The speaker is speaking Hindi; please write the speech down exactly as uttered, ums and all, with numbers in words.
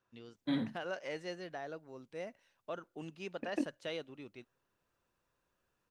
न्यूज हम्म। मतलब ऐसे ऐसे डायलॉग बोलते हैं, और उनकी पता है सच्चाई अधूरी होती है।